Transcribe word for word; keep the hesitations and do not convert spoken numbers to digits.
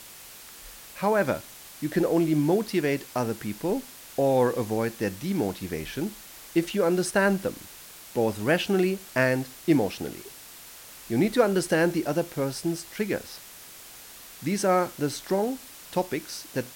However, you can only motivate other people or avoid their demotivation if you understand them, both rationally and emotionally. You need to understand the other person's triggers. These are the strong topics that